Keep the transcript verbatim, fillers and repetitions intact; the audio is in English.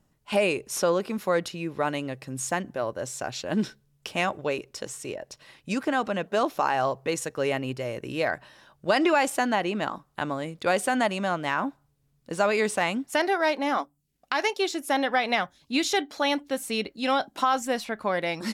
Hey, so looking forward to you running a consent bill this session. Can't wait to see it. You can open a bill file basically any day of the year. When do I send that email, Emily? Do I send that email now? Is that what you're saying? Send it right now. I think you should send it right now. You should plant the seed. You know what? Pause this recording.